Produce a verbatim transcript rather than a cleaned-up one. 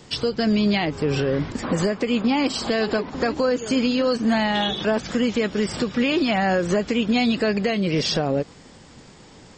Что-то менять уже. За три дня, я считаю, так, такое серьезное раскрытие преступления за три дня никогда не решалось.